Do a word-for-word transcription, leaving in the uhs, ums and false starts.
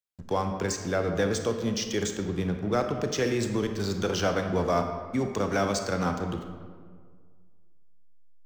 план през хиляда деветстотин и четиридесета година, когато печели изборите за държавен глава и управлява страната до